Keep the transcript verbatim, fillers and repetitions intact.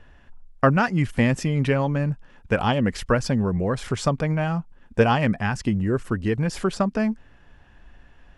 Are not you fancying, gentlemen, that I am expressing remorse for something now? That I am asking your forgiveness for something?